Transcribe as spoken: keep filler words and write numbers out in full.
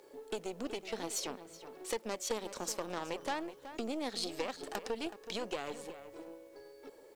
et des boues d'épuration. Cette matière est transformée en méthane, une énergie verte appelée biogaz.